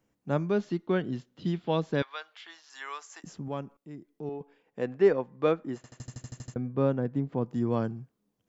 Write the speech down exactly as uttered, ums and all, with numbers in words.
Number sequence is T four seven three zero six one eight O and date of birth is December nineteen forty one.